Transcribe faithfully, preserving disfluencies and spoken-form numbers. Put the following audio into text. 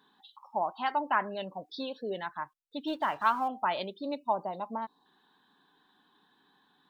ขอแค่ต้องการเงินของพี่คืนนะคะที่พี่จ่ายค่าห้องไปอันนี้พี่ไม่พอใจมากๆ